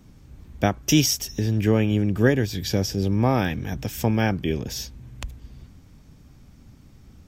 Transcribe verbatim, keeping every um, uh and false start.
Baptiste is enjoying even greater success as a mime at the Funambulist.